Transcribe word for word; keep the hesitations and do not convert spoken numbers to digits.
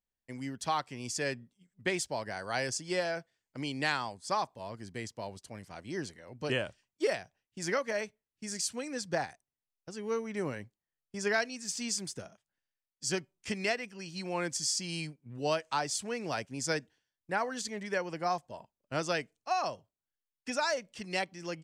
and we were talking. He said, baseball guy, right? I said, yeah. I mean, now softball, because baseball was twenty-five years ago. But yeah. yeah. He's like, okay. He's like, swing this bat. I was like, what are we doing? He's like, I need to see some stuff. So kinetically, he wanted to see what I swing like. And he said, now we're just going to do that with a golf ball. And I was like, oh, because I had connected, like,